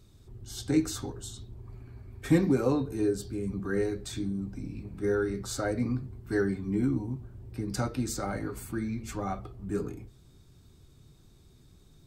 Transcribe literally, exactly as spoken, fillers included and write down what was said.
stakes horse. Pinwheel is being bred to the very exciting, very new Kentucky sire Free Drop Billy.